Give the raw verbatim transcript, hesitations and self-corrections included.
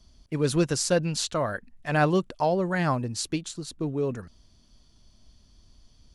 It was with a sudden start, and I looked all around in speechless bewilderment.